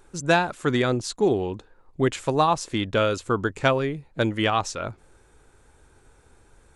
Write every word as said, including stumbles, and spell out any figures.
is that for the unschooled, which philosophy does for Berkeley and Vyasa.